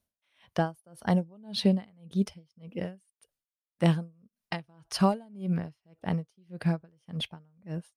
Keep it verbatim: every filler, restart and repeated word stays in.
dass das eine wunderschöne Energietechnik ist, deren einfach toller Nebeneffekt eine tiefe körperliche Entspannung ist.